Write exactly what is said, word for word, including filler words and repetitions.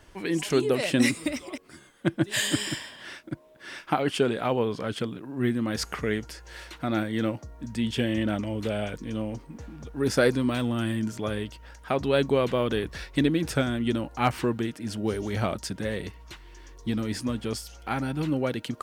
introduction. Actually, I was actually reading my script and I, you know, DJing and all that, you know, reciting my lines. Like, how do I go about it? In the meantime, you know, Afrobeat is where we are today. You know, it's not just, and I don't know why they keep